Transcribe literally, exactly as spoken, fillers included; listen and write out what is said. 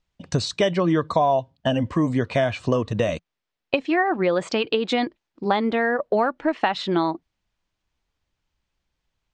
to schedule your call and improve your cash flow today. If you're a real estate agent, lender, or professional,